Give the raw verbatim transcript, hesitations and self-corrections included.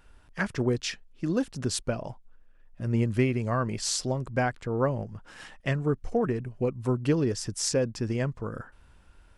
After which he lifted the spell, and the invading army slunk back to Rome and reported what Virgilius had said to the emperor.